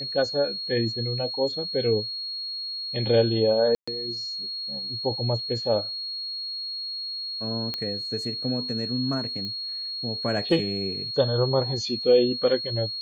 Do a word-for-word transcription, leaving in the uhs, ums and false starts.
En casa te dicen una cosa, pero en realidad es un poco más pesada. Ok, es decir, como tener un margen, como para Sí, que... tener un margencito ahí para que no